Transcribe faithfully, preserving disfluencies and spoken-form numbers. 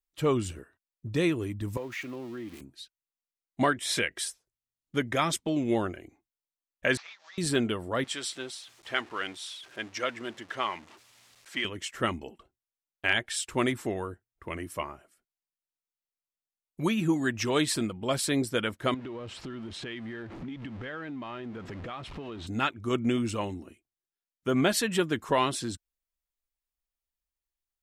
Tozer, Daily Devotional Readings. March sixth. The Gospel Warning. As he reasoned of righteousness, temperance, and judgment to come, Felix trembled. Acts twenty-four twenty-five. We who rejoice in the blessings that have come to us through the Savior need to bear in mind that the gospel is not good news only. The message of the cross is